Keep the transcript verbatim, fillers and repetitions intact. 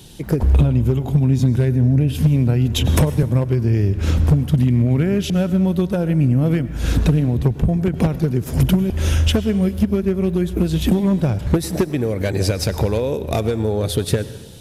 Că la nivelul comunei Zâncrai de Mureș, fiind aici foarte aproape de punctul din Mureș, noi avem o dotare minimă. Avem trei motopompe, partea de furtule și avem o echipă de vreo doisprezece voluntari. Noi suntem bine organizați acolo, avem o asociație